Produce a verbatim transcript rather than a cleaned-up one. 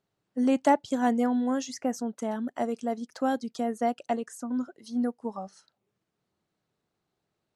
L'étape ira néanmoins jusqu'à son terme avec la victoire du Kazakh Aleksandr Vinokourov.